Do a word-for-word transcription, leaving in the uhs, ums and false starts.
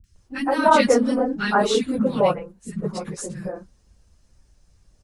And now, gentlemen, I wish you good morning, said Monte Cristo.